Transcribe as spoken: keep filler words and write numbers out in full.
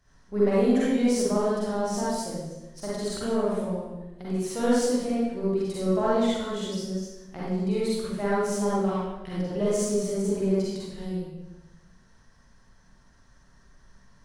We may introduce a volatile substance, such as chloroform, and its first effect will be to abolish consciousness and induce profound slumber and a blessed insensibility to pain.